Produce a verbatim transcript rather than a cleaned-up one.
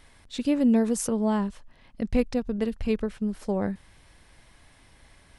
She gave a nervous little laugh and picked up a bit of paper from the floor.